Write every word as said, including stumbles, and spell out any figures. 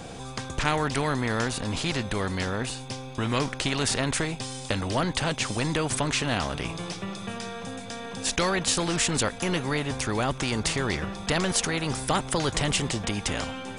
power door mirrors and heated door mirrors, remote keyless entry, and one-touch window functionality. Storage solutions are integrated throughout the interior, demonstrating thoughtful attention to detail.